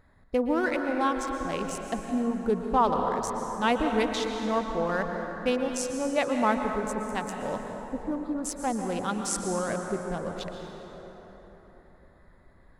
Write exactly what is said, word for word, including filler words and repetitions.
There were in the last place a few good followers, neither rich nor poor, famous nor yet remarkably successful, with whom he was friendly on the score of good fellowship.